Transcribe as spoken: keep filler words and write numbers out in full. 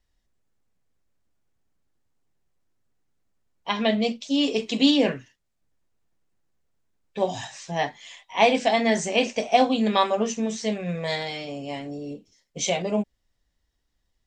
احمد مكي الكبير. تحفة. عارف انا زعلت قوي ان ما عملوش موسم، آه، يعني مش هيعملوا.